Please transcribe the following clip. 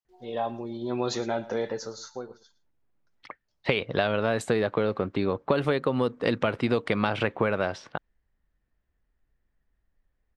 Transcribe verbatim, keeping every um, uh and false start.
Era muy emocionante ver esos juegos. Sí, la verdad estoy de acuerdo contigo. ¿Cuál fue como el partido que más recuerdas?